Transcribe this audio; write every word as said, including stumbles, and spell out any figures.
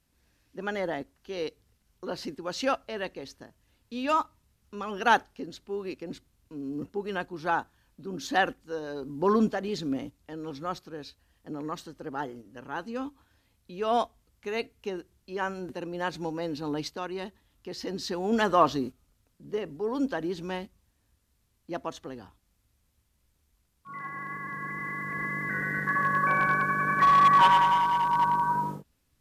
De manera que la situació era aquesta. I jo, malgrat que ens, pugui, que ens puguin acusar d'un cert eh, voluntarisme en, els nostres, en el nostre treball de ràdio, jo crec que hi ha determinats moments en la història que sense una dosi de voluntarisme ja pots plegar.